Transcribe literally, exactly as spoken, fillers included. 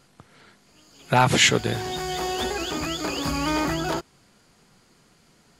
رفع شده.